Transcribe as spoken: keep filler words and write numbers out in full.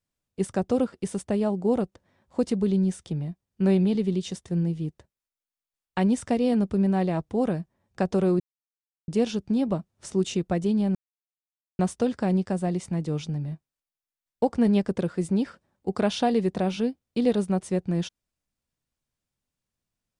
из которых и состоял город, хоть и были низкими, но имели величественный вид. Они скорее напоминали опоры, которые удержат небо в случае падения, настолько они казались надежными. Окна некоторых из них украшали витражи или разноцветные